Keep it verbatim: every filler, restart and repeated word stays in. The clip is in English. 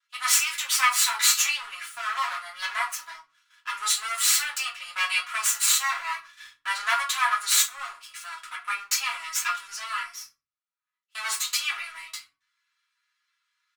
He perceived himself so extremely forlorn and lamentable, and was moved so deeply by the oppressive sorrow that another time of the swoon he felt would bring tears out of his eyes. He was deteriorating.